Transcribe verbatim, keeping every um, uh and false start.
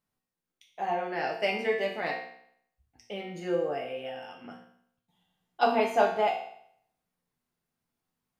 I don't know. Things are different. Enjoy. Um, okay, so that